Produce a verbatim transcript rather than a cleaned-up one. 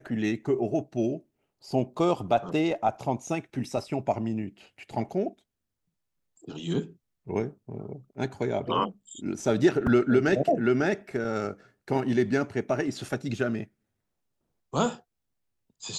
calculé qu'au repos, son cœur battait à trente-cinq pulsations par minute. Tu te rends compte? Sérieux? Oui, euh, incroyable. Ah. Ça veut dire le, le mec, le mec euh, quand il est bien préparé, il se fatigue jamais. Ouais, c'est